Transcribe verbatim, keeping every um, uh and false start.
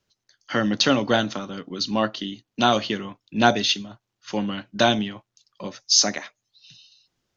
Her maternal grandfather was Marquis Naohiro Nabeshima, former daimyo of Saga.